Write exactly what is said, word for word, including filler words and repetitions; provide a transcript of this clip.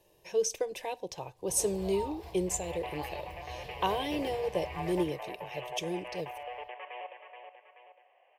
host from Travel Talk with some new insider info. I know that many of you have dreamt of